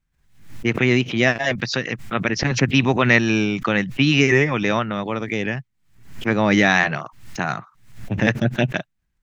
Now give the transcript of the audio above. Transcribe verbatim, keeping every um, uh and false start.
Y después yo dije, ya empezó, eh, apareció ese tipo con el, con el tigre o león, no me acuerdo qué era. Y fue como, ya no, chao.